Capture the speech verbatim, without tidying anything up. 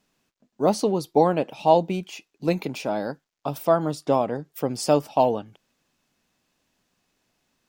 Russell was born at Holbeach, Lincolnshire, a farmer's daughter from South Holland.